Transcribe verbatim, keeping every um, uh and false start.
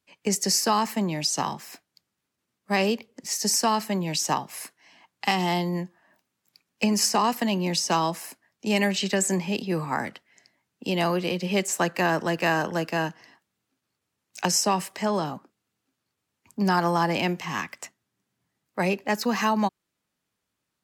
is to soften yourself, right? It's to soften yourself. And in softening yourself, the energy doesn't hit you hard. You know, it, it hits like a, like a, like a, a soft pillow, not a lot of impact, right? That's what, how